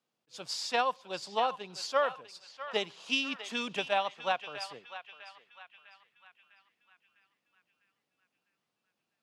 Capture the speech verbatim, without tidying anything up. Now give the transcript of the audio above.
of selfless, loving service that he too developed leprosy.